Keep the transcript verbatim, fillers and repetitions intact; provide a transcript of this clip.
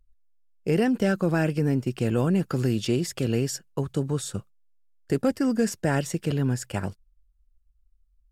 Irem teko varginanti kelionė klaidžiais keliais autobusu. Taip pat ilgas persikėlimas keltu.